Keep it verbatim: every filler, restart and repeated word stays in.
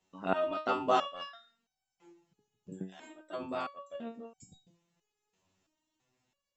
Ah, matamba ka. Ayan, matamba ka pala 'to.